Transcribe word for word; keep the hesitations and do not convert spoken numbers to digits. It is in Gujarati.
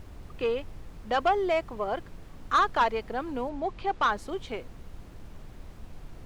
કે ડબલ લેક વર્ક આ કાર્યક્રમનું મુખ્ય પાસું છે.